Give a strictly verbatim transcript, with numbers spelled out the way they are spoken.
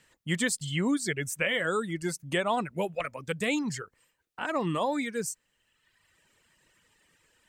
You just use it. It's there. You just get on it. Well, what about the danger? I don't know. You just...